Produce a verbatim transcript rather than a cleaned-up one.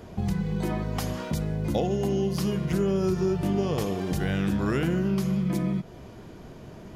All's the joy that love can bring.